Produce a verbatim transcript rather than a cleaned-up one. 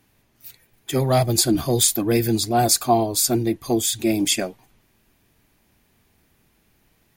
Joe Robinson hosts the Ravens' Last Call Sunday post-game show.